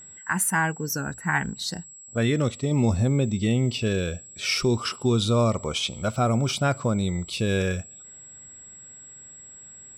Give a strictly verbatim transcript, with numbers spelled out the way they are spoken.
اثرگذارتر میشه. و یه نکته مهم دیگه این که شکرگزار باشیم و فراموش نکنیم که